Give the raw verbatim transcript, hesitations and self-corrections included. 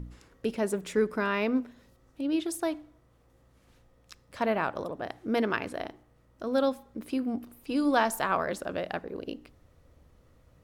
because of true crime, maybe just like cut it out a little bit, minimize it, a little few few less hours of it every week.